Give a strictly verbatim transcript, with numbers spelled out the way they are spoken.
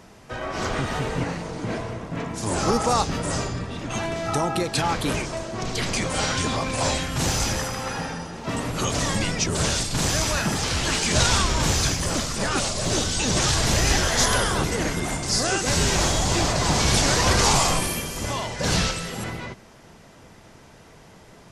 Group up. Don't get cocky. Give, give up now. Meet your end. Start